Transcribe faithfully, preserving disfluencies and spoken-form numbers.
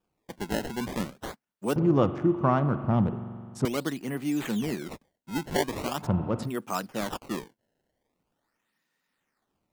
Progressive Insurance. Whether you love true crime or comedy, celebrity interviews or news, you call the shots on what's in your podcast queue.